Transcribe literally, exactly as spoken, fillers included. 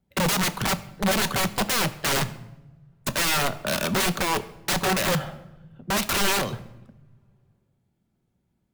demokraatti päättää, voiko, voiko, voiko